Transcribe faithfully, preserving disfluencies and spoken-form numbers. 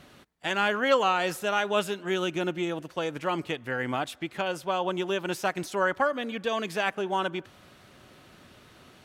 And I realized that I wasn't really going to be able to play the drum kit very much because, well, when you live in a second-story apartment, you don't exactly want to be